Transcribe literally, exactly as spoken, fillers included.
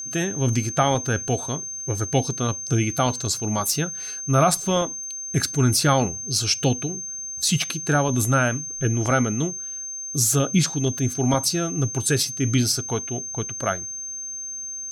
в дигиталната епоха, в епохата на дигиталната трансформация, нараства експоненциално, защото всички трябва да знаем едновременно за изходната информация на процесите и бизнеса, който, който правим.